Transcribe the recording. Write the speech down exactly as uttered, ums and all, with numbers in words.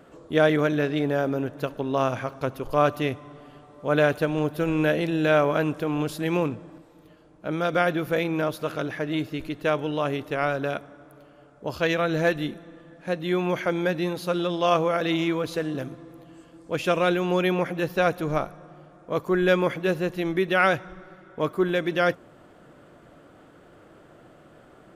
يا أيها الذين آمنوا اتقوا الله حق تقاته ولا تموتن إلا وأنتم مسلمون. أما بعد، فإن أصدق الحديث كتاب الله تعالى، وخير الهدي هدي محمد صلى الله عليه وسلم، وشر الأمور محدثاتها، وكل محدثة بدعة، وكل بدعة